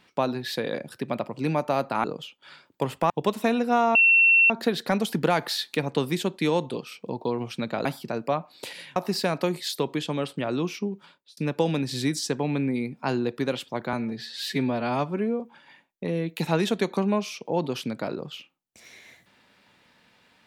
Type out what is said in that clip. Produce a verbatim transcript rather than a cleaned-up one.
πάλι σε χτύπημα τα προβλήματα, τα άλλος. Προσπά... Οπότε θα έλεγα, ξέρεις, κάνε το στην πράξη και θα το δεις ότι όντως ο κόσμος είναι καλά κτλ. Κάθισε να το έχεις στο πίσω μέρος του μυαλού σου, στην επόμενη συζήτηση, στην επόμενη αλληλεπίδραση που θα κάνεις σήμερα, αύριο, ε, και θα δεις ότι ο κόσμος όντως είναι καλός.